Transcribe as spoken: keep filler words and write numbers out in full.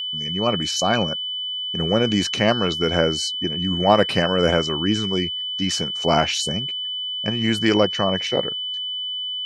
and you want to be silent. You know, one of these cameras that has, you know, you want a camera that has a reasonably decent flash sync, and you use the electronic shutter.